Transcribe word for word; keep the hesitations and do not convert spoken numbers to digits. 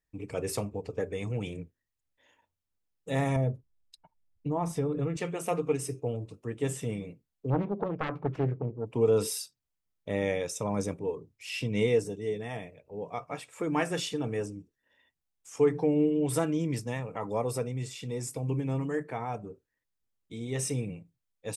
Complicado, esse é um ponto até bem ruim. É, nossa, eu, eu não tinha pensado por esse ponto, porque assim, o único contato que eu tive com culturas, é, sei lá, um exemplo, chinesa ali, né? Ou, a- acho que foi mais da China mesmo. Foi com os animes, né? Agora os animes chineses estão dominando o mercado. E assim, é